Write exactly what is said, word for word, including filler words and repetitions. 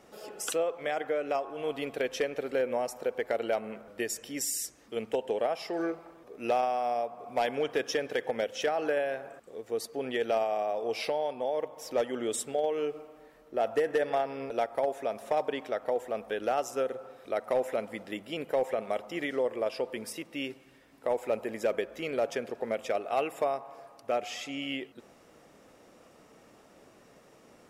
să meargă la unul dintre centrele noastre pe care le-am deschis în tot orașul, la mai multe centre comerciale, vă spun, e la Auchan Nord, la Julius Mall, la Dedeman, la Kaufland Fabric, la Kaufland pe Lazar, la Kaufland Vidrighin, Kaufland Martirilor, la Shopping City, Kaufland Elizabetin, la centru comercial Alfa, dar și